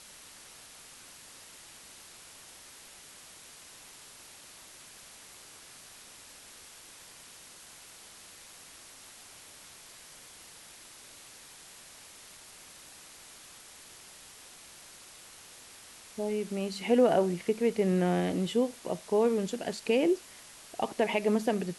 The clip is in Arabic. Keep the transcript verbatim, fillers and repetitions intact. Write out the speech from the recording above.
طيب ماشي، حلو قوي فكرة ان نشوف افكار ونشوف اشكال. اكتر حاجة مثلا